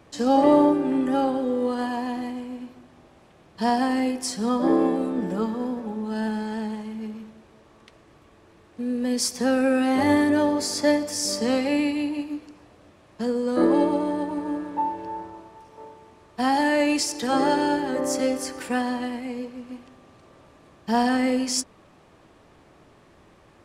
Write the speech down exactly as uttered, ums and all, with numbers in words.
Don't know why, I don't know why. Mister Reynolds said to say hello. I started to cry. I